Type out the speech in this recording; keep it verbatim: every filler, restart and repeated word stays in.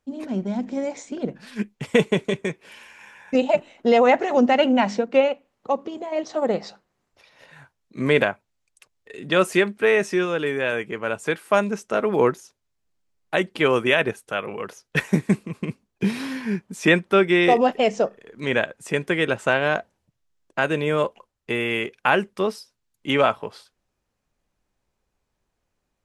mínima idea qué decir. Dije, le voy a preguntar a Ignacio qué opina él sobre eso. Mira, yo siempre he sido de la idea de que para ser fan de Star Wars hay que odiar Star Wars. Siento que, ¿Cómo es eso? mira, siento que la saga ha tenido eh, altos y bajos.